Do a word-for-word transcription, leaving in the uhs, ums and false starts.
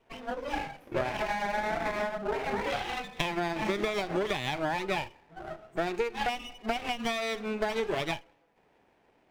À, trên đây là bố đẻ của anh ạ. Và cái bác, bác anh ơi bao nhiêu tuổi ạ?